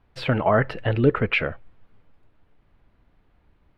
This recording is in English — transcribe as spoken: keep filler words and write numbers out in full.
Western art and literature.